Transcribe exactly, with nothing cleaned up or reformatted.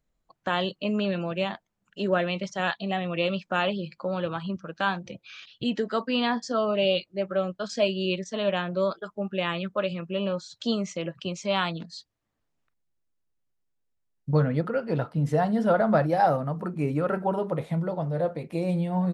tal en mi memoria, igualmente está en la memoria de mis padres y es como lo más importante. ¿Y tú qué opinas sobre de pronto seguir celebrando los cumpleaños, por ejemplo, en los quince los quince años? Bueno, yo creo que los quince años habrán variado, ¿no? Porque yo recuerdo, por ejemplo, cuando era pequeño